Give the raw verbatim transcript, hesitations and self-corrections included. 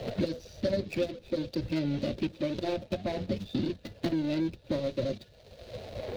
was so dreadful to him that he forgot about the heat and went forward.